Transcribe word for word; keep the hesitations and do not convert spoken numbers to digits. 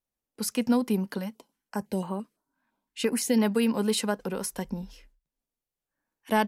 Poskytnout jim klid a toho, že už se nebojím odlišovat od ostatních. Rád